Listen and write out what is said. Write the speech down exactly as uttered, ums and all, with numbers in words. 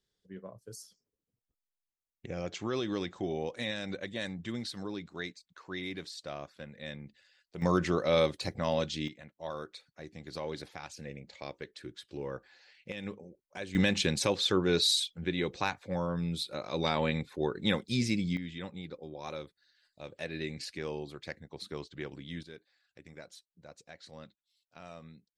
of Office. Yeah, that's really, really cool. And again, doing some really great creative stuff, and, and the merger of technology and art, I think, is always a fascinating topic to explore. And as you mentioned, self-service video platforms, uh, allowing for, you know, easy to use. You don't need a lot of, of editing skills or technical skills to be able to use it. I think that's, that's excellent. Um,